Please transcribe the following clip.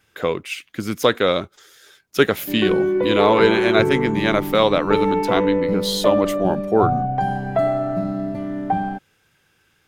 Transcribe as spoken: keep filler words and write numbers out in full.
coach, because it's like a it's like a feel, you know. And, and I think in the N F L that rhythm and timing becomes so much more important.